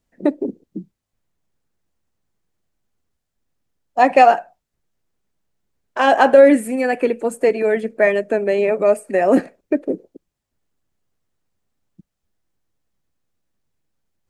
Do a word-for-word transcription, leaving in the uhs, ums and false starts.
Aquela, a, a dorzinha naquele posterior de perna também, eu gosto dela.